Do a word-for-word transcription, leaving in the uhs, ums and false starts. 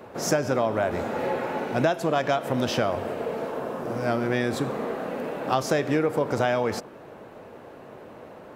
says it already. And that's what I got from the show. I mean, it's, I'll say beautiful because I always